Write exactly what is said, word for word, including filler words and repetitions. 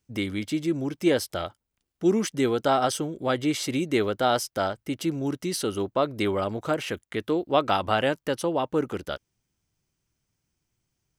देवीची जी मुर्ती आसता, पुरुश देवता आसूं वा जी श्री देवता आसता तिची मुर्ती सजोवपाक देवळा मुखार शक्यतो वा गाभाऱ्यांत तेचो वापर करतात.